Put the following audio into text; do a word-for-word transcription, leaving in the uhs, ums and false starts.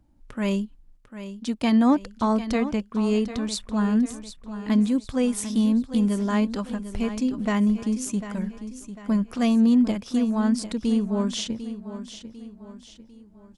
pray. You cannot alter the Creator's plans, and you place Him in the light of a petty vanity seeker when claiming that He wants to be worshipped.